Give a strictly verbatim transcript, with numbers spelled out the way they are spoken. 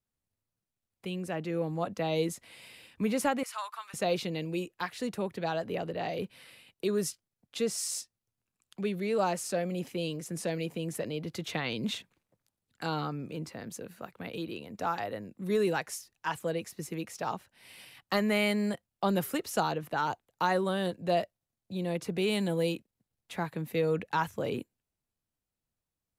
things I do on what days. And we just had this whole conversation, and we actually talked about it the other day. It was just, we realized so many things and so many things that needed to change um, in terms of like my eating and diet and really like athletic specific stuff. And then on the flip side of that, I learned that, you know, to be an elite track and field athlete,